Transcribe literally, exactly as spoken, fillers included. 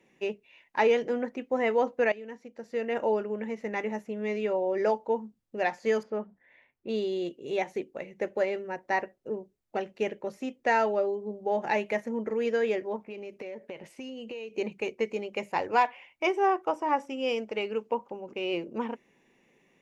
Eh, hay al unos tipos de voz, pero hay unas situaciones o algunos escenarios así medio locos, graciosos, y y así, pues, te pueden matar, uh, cualquier cosita o algún voz ahí que haces un ruido y el boss viene y te persigue y tienes que te tienen que salvar. Esas cosas así entre grupos como que más